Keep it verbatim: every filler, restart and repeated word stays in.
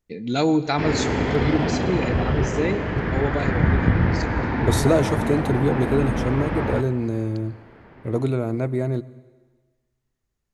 لو اتعمل سوبر هيرو مصري هيبقى عامل ازاي، هو بقى هيبقى موجود بالظبط. بس لا، شفت انترفيو قبل كده لهشام ماجد قال ان الرجل العناب يعني